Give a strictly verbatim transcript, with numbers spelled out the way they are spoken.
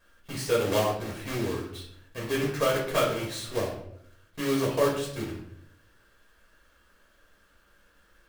He said a lot in few words, and didn't try to cut any swell. He was a hard student.